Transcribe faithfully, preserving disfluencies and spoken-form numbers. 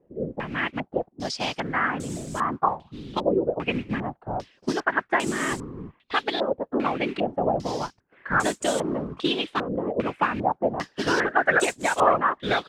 สามารถมาเก็บมาแชร์กันได้ในหมู่บ้านต่อเขาก็อยู่แบบออร์แกนิกมากครับคุณเราประทับใจมากถ้าเป็นเราจะเราเล่นเกม Survival อ่ะจะเจอหนึ่งที่ให้ฟาร์มได้เราฟาร์มยับเลยนะเราจะเก็บยับเลยนะแล้ว